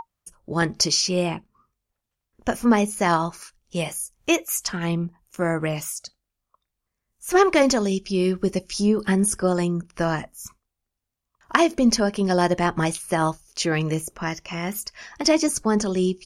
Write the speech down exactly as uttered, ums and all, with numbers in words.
want to share. But for myself, yes, it's time for a rest. So I'm going to leave you with a few unschooling thoughts. I have been talking a lot about myself during this podcast, and I just want to leave